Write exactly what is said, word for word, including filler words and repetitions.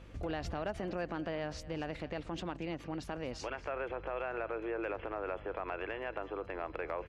Hasta ahora, centro de pantallas de la D G T, Alfonso Martínez. Buenas tardes. Buenas tardes. Hasta ahora en la red vial de la zona de la Sierra Madrileña tan solo tengan precaución